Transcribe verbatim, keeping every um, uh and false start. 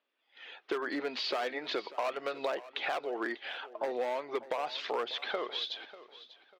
There were even sightings of Ottoman-like cavalry along the Bosphorus coast.